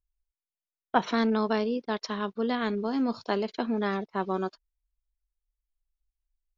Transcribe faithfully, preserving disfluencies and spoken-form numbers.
و فناوری در تحول انواع مختلف هنر تواناتر